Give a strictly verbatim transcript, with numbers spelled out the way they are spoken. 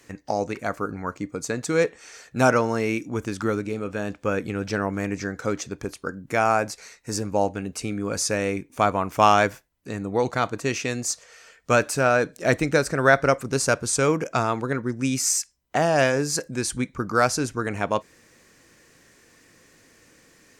and all the effort and work he puts into it, not only with his Grow the Game event, but, you know, general manager and coach of the Pittsburgh Gods, his involvement in Team U S A five on five in the world competitions. But uh, I think that's going to wrap it up for this episode. Um, we're going to release, as this week progresses, we're going to have up